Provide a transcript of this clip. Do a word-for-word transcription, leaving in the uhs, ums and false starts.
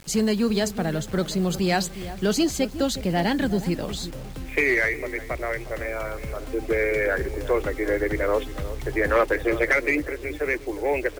De lluvias para los próximos días, los insectos quedarán reducidos. Sí, ahir mateix parlàvem també amb, amb de agricultors d'aquí de, de Vinaròs, que diuen, no, la presència, encara tenim presència de pulgón, que